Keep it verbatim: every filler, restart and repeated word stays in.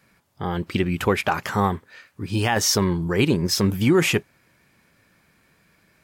on P W Torch dot com, where he has some ratings, some viewership